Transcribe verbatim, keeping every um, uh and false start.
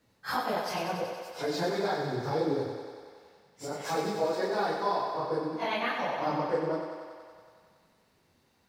เข้าไปรับใช้ระบบใครใช้ไม่ได้อยู่ท้ายเรือใครที่พอใช้ได้ก็มาเป็นอะไรนะขอมาเป็น